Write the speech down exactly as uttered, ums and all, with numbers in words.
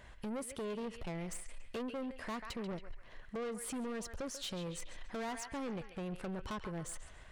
In this gaiety of Paris, England cracked her whip. Lord Seymour's postchaise, harassed by a nickname from the populace,